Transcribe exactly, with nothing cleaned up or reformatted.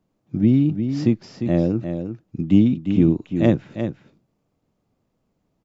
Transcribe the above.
V six L D Q F.